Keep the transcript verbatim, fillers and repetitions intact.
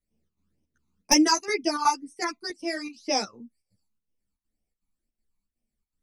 Another Dog Secretary Show.